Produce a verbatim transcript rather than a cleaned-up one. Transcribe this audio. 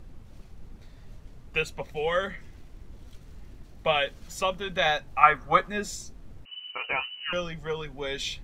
this before, but something that I've witnessed, really, really wish